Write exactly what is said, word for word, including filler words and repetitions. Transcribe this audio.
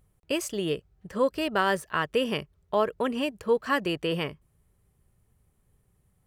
इसलिए धोख़ेबाज़ आते हैं और उन्हें धोखा देते हैं।